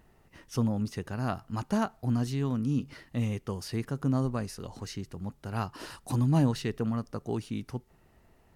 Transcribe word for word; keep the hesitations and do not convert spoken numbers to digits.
そのお店からまた同じように、えーと、正確なアドバイスが欲しいと思ったら、この前教えてもらったコーヒーとっ